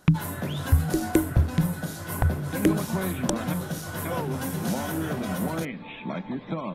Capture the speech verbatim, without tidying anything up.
Single equation, perhaps no longer than one inch, like your thumb.